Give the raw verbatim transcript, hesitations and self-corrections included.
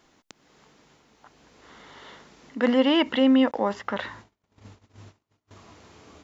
галерея премии оскар